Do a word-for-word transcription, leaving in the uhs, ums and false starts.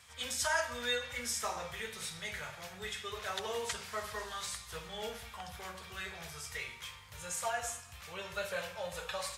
Inside we will install a Bluetooth microphone which will allow the performance to move comfortably on the stage. The size will depend on the customer.